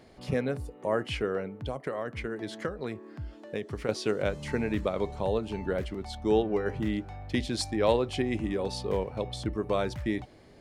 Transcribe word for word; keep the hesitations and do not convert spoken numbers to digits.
Kenneth Archer. And Doctor Archer is currently a professor at Trinity Bible College and Graduate School, where he teaches theology. He also helps supervise PhD